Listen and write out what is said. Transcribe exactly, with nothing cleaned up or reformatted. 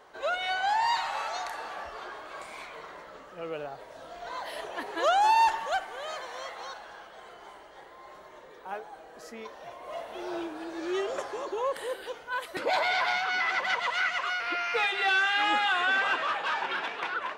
No es verdad. Al, sí.